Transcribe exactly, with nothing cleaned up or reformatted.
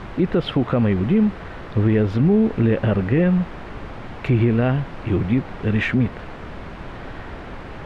התאספו כמה יהודים ויזמו לארגן קהילה יהודית רשמית.